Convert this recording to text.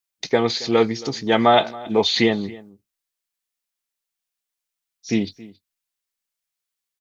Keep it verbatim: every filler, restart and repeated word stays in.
no sé si lo has visto, se llama Los cien. Sí,